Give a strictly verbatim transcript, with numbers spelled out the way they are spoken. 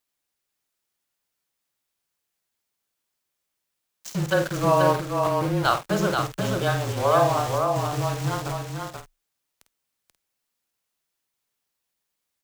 진짜 그거 그거 본인 앞에서 앞에서 그냥 뭐라고 뭐라고 하는 거긴 하다.